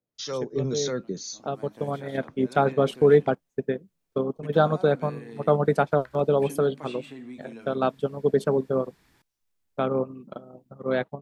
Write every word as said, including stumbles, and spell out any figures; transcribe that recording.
show in the সেগুলোতে circus. আহ, বর্তমানে আর কি চাষবাস করেই কাটতেছে। তো তুমি জানো তো এখন মোটামুটি চাষাবাদের অবস্থা বেশ ভালো, একটা লাভজনক পেশা বলতে পারো। কারণ আহ, ধরো এখন